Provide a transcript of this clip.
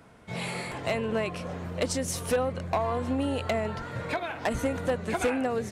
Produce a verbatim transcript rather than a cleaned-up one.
and like it just filled all of me, and I think that the thing that was